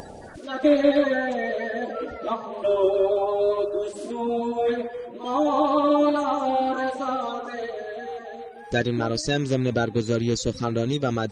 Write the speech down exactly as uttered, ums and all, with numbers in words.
در این مراسم ضمن برگزاری سخنرانی و